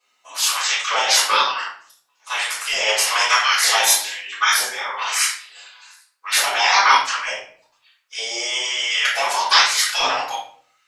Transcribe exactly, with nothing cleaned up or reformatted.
Os contemplões falam, acredito que ele também dá condições de mais ou menos, mas também é legal também. E eu tenho vontade de explorar um pouco